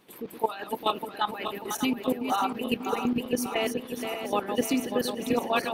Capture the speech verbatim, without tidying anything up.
the call would come while they're listening to uh, me doing this well or listening to this video or